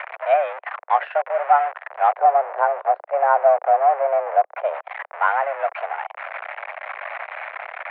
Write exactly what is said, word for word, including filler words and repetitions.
এই অশ্বপূর্বাং রথমধ্যাং হস্তিনাদ প্রমোদিনীর লক্ষ্যে বাঙালির লক্ষ্যে নয়।